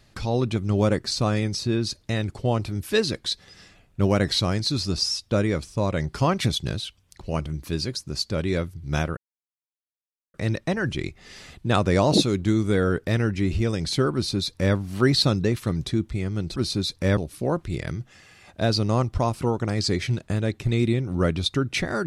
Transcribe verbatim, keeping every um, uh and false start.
College of Noetic Sciences and Quantum Physics. Noetic Sciences, the study of thought and consciousness. Quantum Physics, the study of matter and energy. Now, they also do their energy healing services every Sunday from two p.m. and services every four p.m. as a nonprofit organization and a Canadian registered charity.